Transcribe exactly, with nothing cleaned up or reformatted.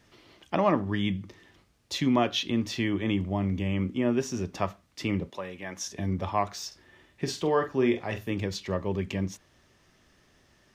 I don't want to read too much into any one game. You know, this is a tough team to play against, and the Hawks historically, I think, have struggled against